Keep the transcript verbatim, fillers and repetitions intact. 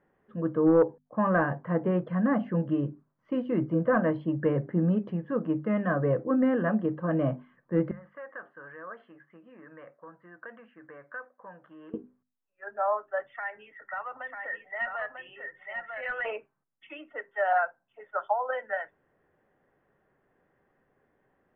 Tungudo, Kongla, Tade, Kana Shungi, Siju Zindala Shigbe, Pumi Tizuki Tunawe, Ume Lamgi Tone, Budu set up so Rewashik Sigume, Kontu Kadishube, Kap Kongi. You know, the Chinese government has never been sincerely treated uh, His Holiness